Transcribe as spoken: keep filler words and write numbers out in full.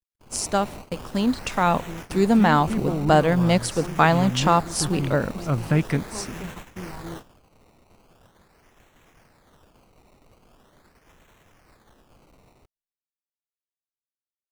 Stuff a cleaned trout through the mouth with butter mixed with finely chopped sweet herbs. A vacancy.